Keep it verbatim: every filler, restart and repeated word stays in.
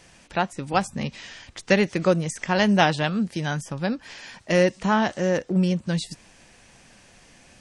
pracy własnej cztery tygodnie z kalendarzem finansowym, ta umiejętność